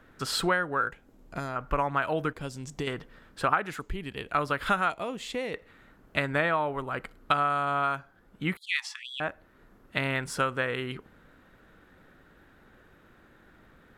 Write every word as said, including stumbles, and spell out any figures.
a swear word, uh, but all my older cousins did. So I just repeated it. I was like, haha, oh shit. And they all were like, uh, you can't say that. And so they